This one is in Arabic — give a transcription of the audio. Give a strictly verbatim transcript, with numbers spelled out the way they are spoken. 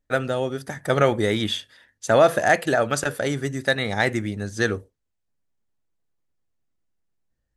الكلام ده هو بيفتح الكاميرا وبيعيش، سواء في اكل او مثلا في اي فيديو تاني عادي بينزله.